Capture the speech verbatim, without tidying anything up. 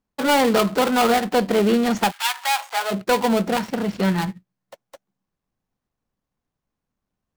del doctor Norberto Treviño Zapata se adoptó como traje regional.